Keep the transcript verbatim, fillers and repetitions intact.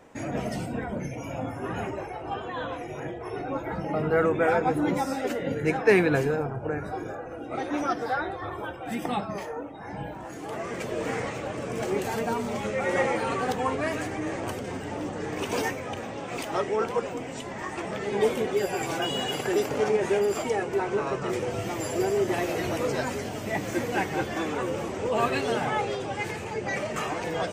पंद्रह रुपए का दिखते ही भी लग रहा है पूरे।